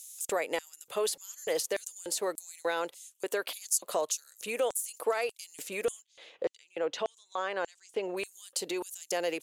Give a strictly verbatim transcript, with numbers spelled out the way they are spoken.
right now. And the postmodernists, they're the ones who are going around with their cancel culture. If you don't think right, and if you don't, you know, toe the line on everything we want to do with identity